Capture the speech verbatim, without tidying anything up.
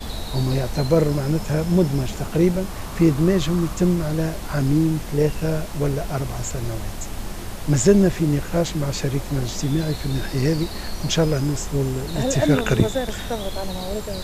هم يعتبر معناتها مدمج تقريبا، في إدماجهم يتم على عامين ثلاثة ولا أربع سنوات. ما زلنا في نقاش مع شريكنا الاجتماعي في الناحية هذه، وإن شاء الله نوصلوا لاتفاق قريب.